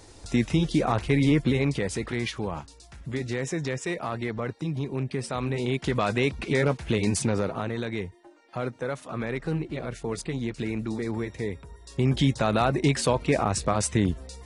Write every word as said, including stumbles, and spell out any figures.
थी, थी कि आखिर ये प्लेन कैसे क्रैश हुआ। वे जैसे जैसे आगे बढ़ती गईं उनके सामने एक के बाद एक एयरप्लेन्स नजर आने लगे। हर तरफ अमेरिकन एयरफोर्स के ये प्लेन डूबे हुए थे। इनकी तादाद एक सौ के आसपास थी।